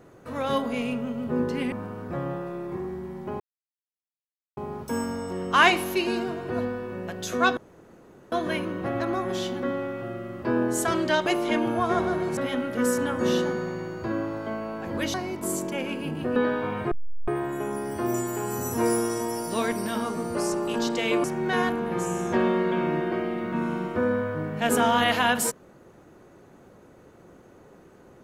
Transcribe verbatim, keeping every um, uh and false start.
Growing dim, I feel a troubling emotion. Summed up with him was in this notion, I wish I'd stay. Lord knows each day was madness, as I have